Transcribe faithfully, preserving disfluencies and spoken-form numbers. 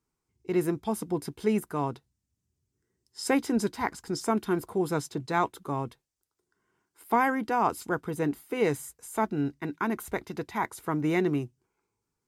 It is impossible to please God. Satan's attacks can sometimes cause us to doubt God. Fiery darts represent fierce, sudden, and unexpected attacks from the enemy.